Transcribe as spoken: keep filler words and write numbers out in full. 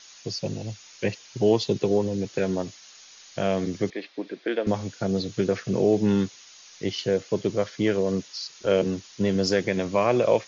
Das ist ja 'ne recht große Drohne, mit der man, ähm, wirklich gute Bilder machen kann, also Bilder von oben. Ich, äh, fotografiere und, ähm, nehme sehr gerne Wale auf.